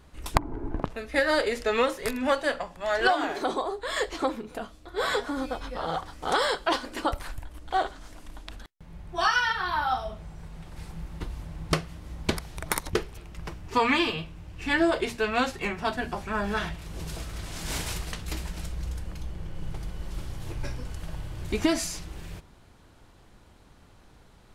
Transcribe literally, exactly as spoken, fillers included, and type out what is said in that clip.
The pillow is the most important of my life. 럼더, 럼더, 럼더. Wow! For me, pillow is the most important of my life. Because